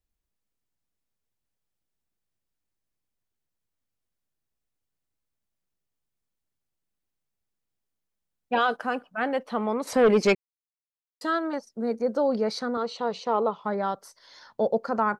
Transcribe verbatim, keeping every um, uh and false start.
Ya kanki ben de tam onu söyleyecektim. Sosyal mes- medyada o yaşanan şaşalı hayat, o o kadar